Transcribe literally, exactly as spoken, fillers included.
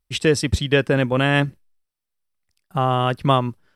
Pište, jestli přijdete nebo ne. A ať mám